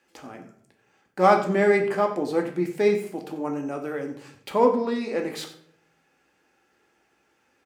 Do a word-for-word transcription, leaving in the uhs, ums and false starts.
time. God's married couples are to be faithful to one another and totally and ex-